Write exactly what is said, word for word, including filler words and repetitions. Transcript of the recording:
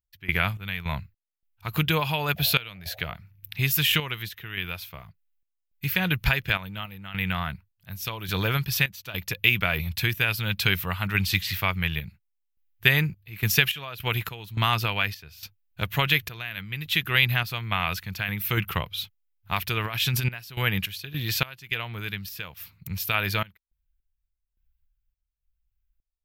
He's bigger than Elon. I could do a whole episode on this guy. Here's the short of his career thus far. He founded PayPal in nineteen ninety-nine and sold his eleven percent stake to eBay in two thousand two for one hundred sixty-five million dollars. Then he conceptualized what he calls Mars Oasis, a project to land a miniature greenhouse on Mars containing food crops. After the Russians and NASA weren't interested, he decided to get on with it himself and start his own